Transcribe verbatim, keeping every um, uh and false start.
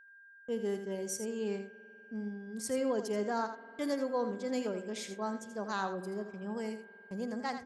对对对，所以，嗯，所以我觉得，真的，如果我们真的有一个时光机的话，我觉得肯定会，肯定能干